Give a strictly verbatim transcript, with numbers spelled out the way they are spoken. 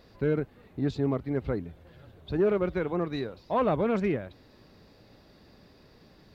y el señor Martínez Fraile. Señor Reverter, buenos días. Hola, buenos días.